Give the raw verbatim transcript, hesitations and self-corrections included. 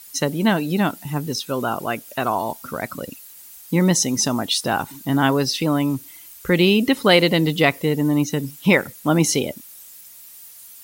said, you know, you don't have this filled out like at all correctly. You're missing so much stuff. And I was feeling pretty deflated and dejected. And then he said, here, let me see it.